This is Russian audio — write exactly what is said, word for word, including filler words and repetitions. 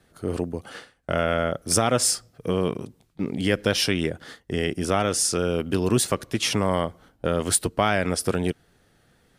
грубо. Зараз є те, що є. І зараз Білорусь фактично виступає на стороні